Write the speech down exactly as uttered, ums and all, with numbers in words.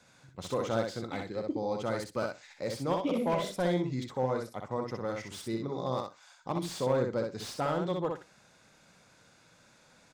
my Scottish accent, I do apologise, but it's not the first time he's caused a controversial statement like that. I'm sorry, but the standard we're